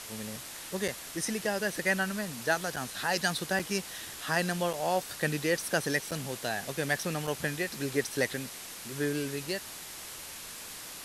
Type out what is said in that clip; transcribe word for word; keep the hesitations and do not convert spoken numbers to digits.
वो मिलेंगे। ओके, इसीलिए क्या होता है सेकेंड राउंड में ज़्यादा चांस, हाई चांस होता है कि हाई नंबर ऑफ कैंडिडेट्स का सिलेक्शन होता है। Okay, maximum number of candidates will get selected will will get